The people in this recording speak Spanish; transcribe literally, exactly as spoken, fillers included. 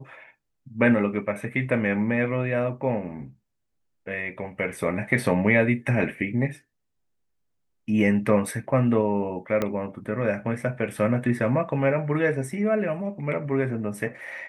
Bueno, lo que pasa es que también me he rodeado con, eh, con personas que son muy adictas al fitness. Y entonces cuando, claro, cuando tú te rodeas con esas personas, tú dices, vamos a comer hamburguesas. Sí, vale, vamos a comer hamburguesas. Entonces